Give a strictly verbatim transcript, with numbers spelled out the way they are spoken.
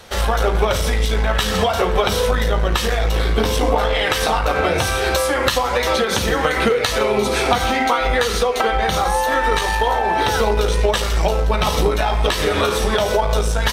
Front of us, each and every one of us, freedom or death, the two are anonymous. Symphonic, just hearing good news. I keep my ears open and I steer to the phone. So there's more than hope when I put out the feelers. We all want the same